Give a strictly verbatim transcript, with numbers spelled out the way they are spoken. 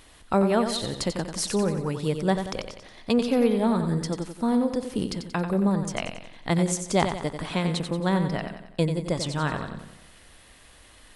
Ariosto took up the story where he had left it, and carried it on until the final defeat of Agramonte and his death at the hands of Orlando in the desert island.